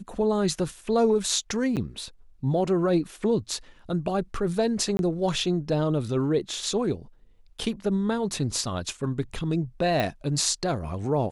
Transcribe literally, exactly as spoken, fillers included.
equalize the flow of streams, moderate floods, and by preventing the washing down of the rich soil, keep the mountainsides from becoming bare and sterile rock.